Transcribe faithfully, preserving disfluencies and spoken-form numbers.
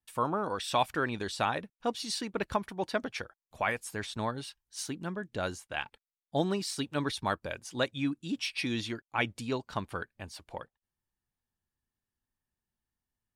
firmer or softer on either side, helps you sleep at a comfortable temperature, quiets their snores. Sleep Number does that. Only Sleep Number smart beds let you each choose your ideal comfort and support.